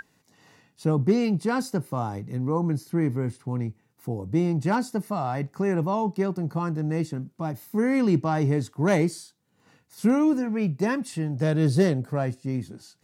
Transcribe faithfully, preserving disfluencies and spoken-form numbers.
So being justified in Romans three, verse twenty-four, being justified, cleared of all guilt and condemnation by freely by his grace through the redemption that is in Christ Jesus.